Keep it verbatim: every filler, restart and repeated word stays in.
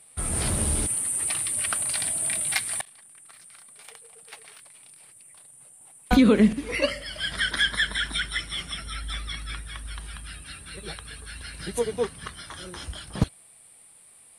有人。你坐，你坐。